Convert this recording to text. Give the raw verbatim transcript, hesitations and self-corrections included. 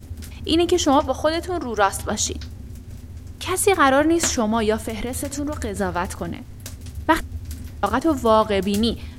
اینه که شما با خودتون رو راست باشید. کسی قرار نیست شما یا فهرستتون رو قضاوت کنه. وقتی صداقت و واقع بینی